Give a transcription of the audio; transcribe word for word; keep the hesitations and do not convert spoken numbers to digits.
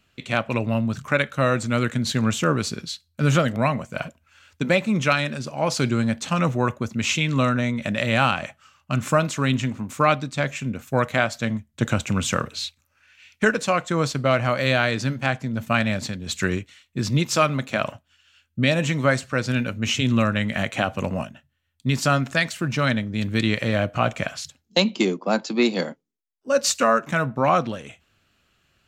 Capital One with credit cards and other consumer services, and there's nothing wrong with that. The banking giant is also doing a ton of work with machine learning and A I on fronts ranging from fraud detection to forecasting to customer service. Here to talk to us about how A I is impacting the finance industry is Nitzan Mikell, Managing Vice President of Machine Learning at Capital One. Nitzan, thanks for joining the NVIDIA A I podcast. Thank you. Glad to be here. Let's start kind of broadly.